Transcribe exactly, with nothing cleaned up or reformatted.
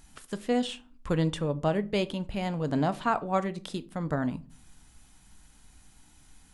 The fish, put into a buttered baking pan with enough hot water to keep from burning.